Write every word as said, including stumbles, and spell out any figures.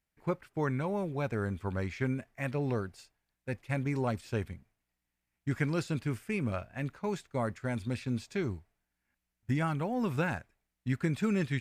equipped for NOAA weather information and alerts that can be life-saving. You can listen to FEMA and Coast Guard transmissions too. Beyond all of that, you can tune into